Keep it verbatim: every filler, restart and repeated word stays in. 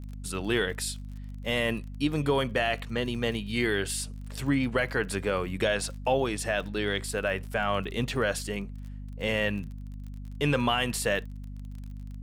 the lyrics. And even going back many, many years, three records ago, you guys always had lyrics that I found interesting and in the mindset